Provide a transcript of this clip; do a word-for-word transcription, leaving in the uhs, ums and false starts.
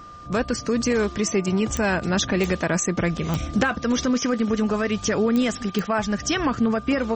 В эту студию присоединится наш коллега Тарас Ибрагимов. Да, потому что мы сегодня будем говорить о нескольких важных темах. Ну, во-первых,